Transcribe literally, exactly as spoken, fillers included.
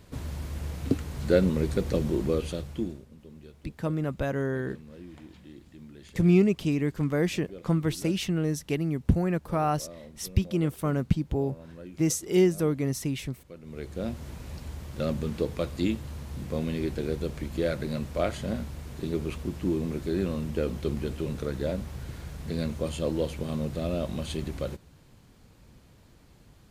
Dan mereka tahu bahasa satu untuk becoming a better communicator, conversion, conversationalist, getting your point across, speaking in front of people. This is the organization. Pada mereka dalam bentuk parti, umpamanya kita kata P K R dengan P A S, ya, sehingga bersekutu mereka ini untuk menjatuhkan kerajaan dengan kuasa Allah Subhanahu Wa Taala masih dipakai.